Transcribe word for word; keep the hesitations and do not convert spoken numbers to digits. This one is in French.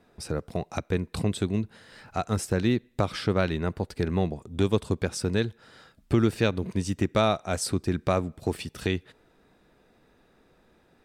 Ça prend à peine trente secondes à installer par cheval et n'importe quel membre de votre personnel peut le faire. Donc n'hésitez pas à sauter le pas, vous profiterez